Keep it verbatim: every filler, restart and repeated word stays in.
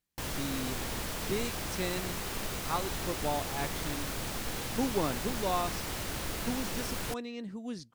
the Big Ten college football action. Who won? Who lost? Who was disappointing and who was